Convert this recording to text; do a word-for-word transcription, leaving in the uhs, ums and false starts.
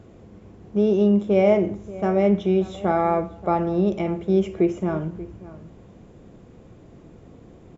Lee Ying Kiat Samuel G Sarangapani and P Krishnan